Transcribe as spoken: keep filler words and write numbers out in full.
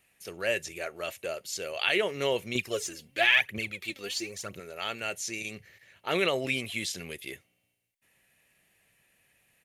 the Reds, he got roughed up. So I don't know if Mikolas is back. Maybe people are seeing something that I'm not seeing. I'm going to lean Houston with you.